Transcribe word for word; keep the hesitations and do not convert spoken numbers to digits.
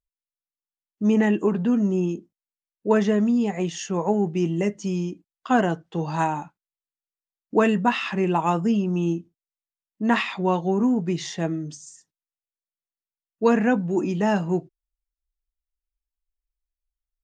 من الأردن وجميع الشعوب التي قرضتها، والبحر العظيم نحو غروب الشمس. والرب إلهك